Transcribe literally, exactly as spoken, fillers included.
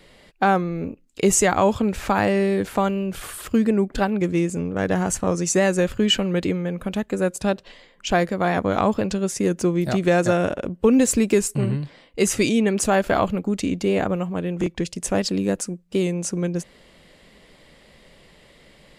ähm, ist ja auch ein Fall von früh genug dran gewesen, weil der H S V sich sehr, sehr früh schon mit ihm in Kontakt gesetzt hat. Schalke war ja wohl auch interessiert, so wie ja, diverse ja. Bundesligisten. Mhm. Ist für ihn im Zweifel auch eine gute Idee, aber nochmal den Weg durch die zweite Liga zu gehen, zumindest.